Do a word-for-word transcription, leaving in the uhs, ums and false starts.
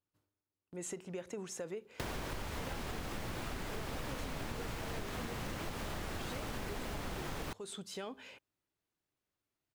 Mais cette liberté, vous le savez, j'ai votre soutien.